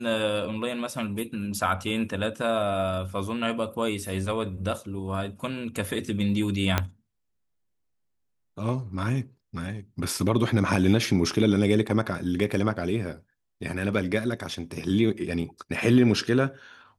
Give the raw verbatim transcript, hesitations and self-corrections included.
آه، اونلاين مثلا البيت من ساعتين ثلاثة، فاظن هيبقى كويس، هيزود الدخل وهتكون كفئت بين دي ودي يعني. اه معاك معاك، بس برضو احنا ما حلناش المشكله اللي انا جاي اكلمك اللي جاي اكلمك عليها. يعني انا بلجأ لك عشان تحلي، يعني نحل المشكله